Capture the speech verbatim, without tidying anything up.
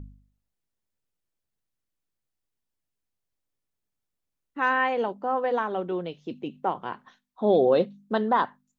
ใช่แล้วก็เวลาเราดูในคลิปติ๊กตอกอ่ะโหยมันแบบ